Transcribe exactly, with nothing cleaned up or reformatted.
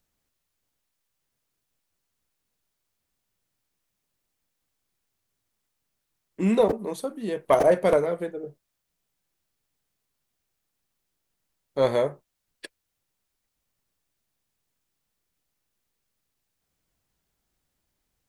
Não, não sabia. Pará e Paraná vem também. Aham.